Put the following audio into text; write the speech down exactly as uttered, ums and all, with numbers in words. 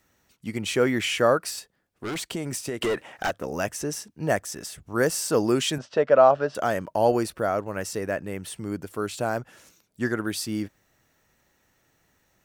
You can show your Sharks versus Kings ticket at the LexisNexis Risk Solutions Ticket Office. I am always proud when I say that name smooth the first time. You're going to receive